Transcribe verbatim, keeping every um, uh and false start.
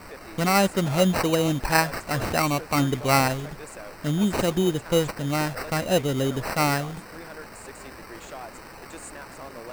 When I from hence away and past, I shall not find a bride, and you shall be the first and last I ever laid aside.